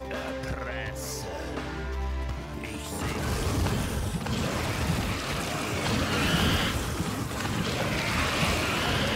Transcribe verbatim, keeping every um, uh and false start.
Erpressen. Ich sehe.